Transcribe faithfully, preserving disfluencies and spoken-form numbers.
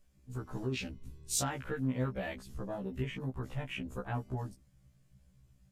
For collision, side curtain airbags provide additional protection for outboard